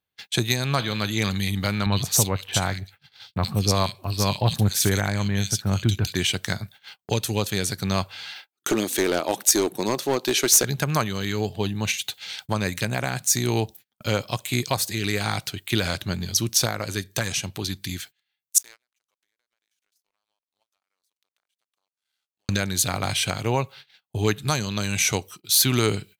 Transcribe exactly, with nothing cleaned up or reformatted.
És egy ilyen nagyon nagy élmény bennem az a szabadságnak az a, az a atmoszférája, ami ezeken a tüntetéseken ott volt, vagy ezeken a különféle akciókon ott volt, és hogy szerintem nagyon jó, hogy most van egy generáció, aki azt éli át, hogy ki lehet menni az utcára, ez egy teljesen pozitív cél modernizálásáról, hogy nagyon-nagyon sok szülő